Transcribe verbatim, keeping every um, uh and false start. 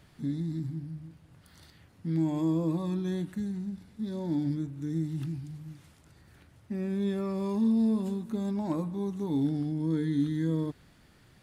مالك يوم الدين إياك نعبد وإياك